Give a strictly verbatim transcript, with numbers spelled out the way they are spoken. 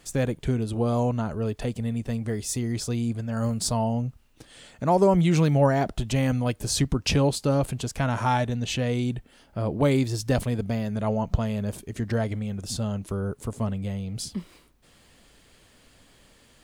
aesthetic to it as well, not really taking anything very seriously, even their own song. And although I'm usually more apt to jam like the super chill stuff and just kind of hide in the shade, uh, Waves is definitely the band that I want playing if, if you're dragging me into the sun for, for fun and games.